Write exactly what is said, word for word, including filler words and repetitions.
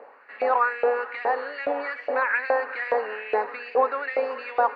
كأن لم يسمعها كأن في أذنيه